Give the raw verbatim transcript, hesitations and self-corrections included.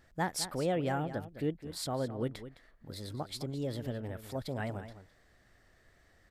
That square yard of good, solid wood was as much to me as if it had been a floating island.